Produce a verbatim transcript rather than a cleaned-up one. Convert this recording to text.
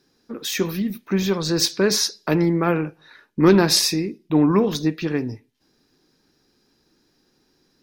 survivent plusieurs espèces animales menacées dont l'ours des Pyrénées.